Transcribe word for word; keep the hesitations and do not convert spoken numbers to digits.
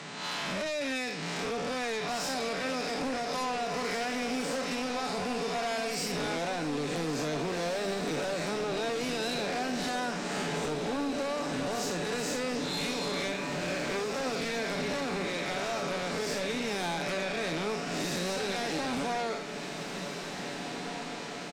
Eh, lo puede pasar, lo que no te jura toda porque daño muy fuerte y muy bajo, punto para análisis. Agarrando, se jura él, que está dejando la vida en la cancha, por punto, doce trece. Digo porque preguntado quién era el capitán, porque cargado con la jueza de línea era Rey, ¿no?